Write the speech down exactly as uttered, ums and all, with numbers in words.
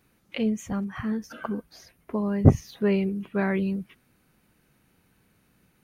In some high schools, boys swim wearing